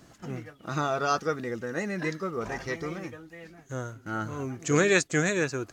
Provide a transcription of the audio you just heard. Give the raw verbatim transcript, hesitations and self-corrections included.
हाँ रात को भी निकलते हैं, नहीं नहीं दिन को भी होते हैं खेतों में। हाँ चूहे जैसे चूहे जैसे होते हैं।